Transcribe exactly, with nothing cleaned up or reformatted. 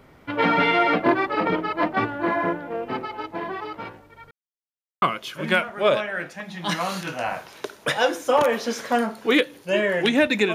We got what? Attention drawn to that. I'm sorry, it's just kind of we, there. We had to get it.